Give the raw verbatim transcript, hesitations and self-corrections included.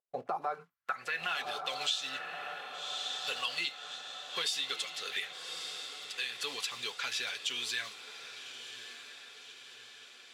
哦，大单挡在那里的东西，很容易会是一个转折点。哎，这我长久看下来就是这样。